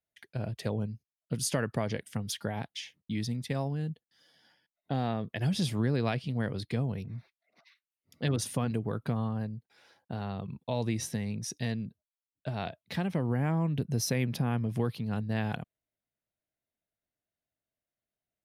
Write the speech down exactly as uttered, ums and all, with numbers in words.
uh, Tailwind, start a project from scratch using Tailwind. Um, and I was just really liking where it was going. It was fun to work on, um, all these things. And uh, kind of around the same time of working on that,